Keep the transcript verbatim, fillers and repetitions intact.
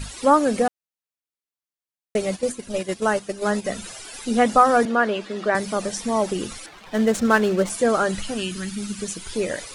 Long ago, having anticipated life in London, he had borrowed money from Grandfather Smallweed, and this money was still unpaid when he had disappeared.